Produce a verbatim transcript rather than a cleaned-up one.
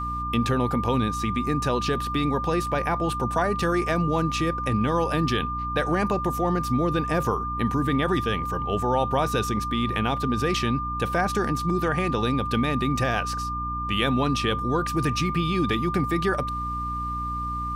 Internal components see the Intel chips being replaced by Apple's proprietary M one chip and Neural Engine that ramp up performance more than ever, improving everything from overall processing speed and optimization to faster and smoother handling of demanding tasks. The M one chip works with a G P U that you configure up to